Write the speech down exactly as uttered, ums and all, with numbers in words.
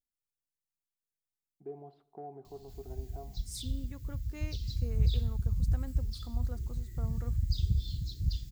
vemos cómo mejor nos organizamos. Sí, yo creo que, que en lo que justamente buscamos las cosas para un refugio